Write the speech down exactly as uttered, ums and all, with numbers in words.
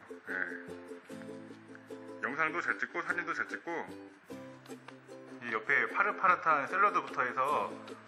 네. 영상도 잘 찍고 사진도 잘 찍고 이 옆에 파릇파릇한 샐러드부터 해서